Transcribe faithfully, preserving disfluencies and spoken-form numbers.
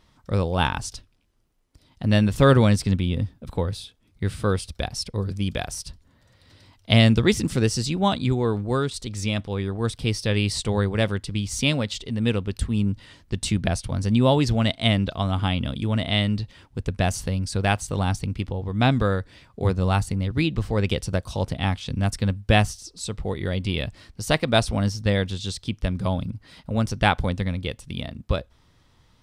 or the last. And then the third one is going to be, of course, your first best or the best. And the reason for this is you want your worst example, your worst case study, story, whatever, to be sandwiched in the middle between the two best ones. And you always want to end on a high note. You want to end with the best thing. So that's the last thing people remember or the last thing they read before they get to that call to action. That's going to best support your idea. The second best one is there to just keep them going. And once at that point, they're going to get to the end. But